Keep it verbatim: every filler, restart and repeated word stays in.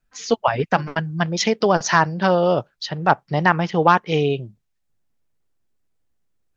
สวยแต่มันมันไม่ใช่ตัวฉันเธอฉันแบบแนะนำให้เธอวาดเอง